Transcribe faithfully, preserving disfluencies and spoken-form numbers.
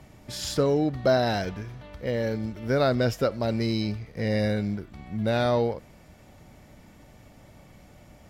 so bad, and then I messed up my knee, and now